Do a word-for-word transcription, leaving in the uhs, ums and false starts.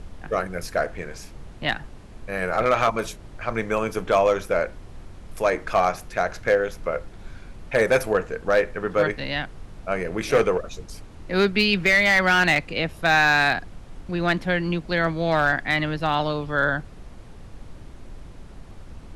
drawing that sky penis. Yeah. And I don't know how much, how many millions of dollars that flight cost taxpayers, but hey, that's worth it, right, everybody? Worth it, yeah. Oh yeah, we showed yeah. the Russians. It would be very ironic if uh, we went to a nuclear war and it was all over